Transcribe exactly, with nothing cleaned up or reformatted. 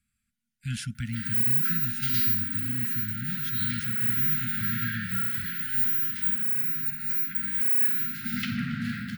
El superintendente decide que Mortadelo y Filemón serán los encargados de prohibir el invento.